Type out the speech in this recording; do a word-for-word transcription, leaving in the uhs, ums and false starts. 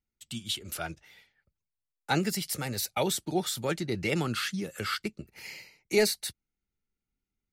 die ich empfand. Angesichts meines Ausbruchs wollte der Dämon schier ersticken. Erst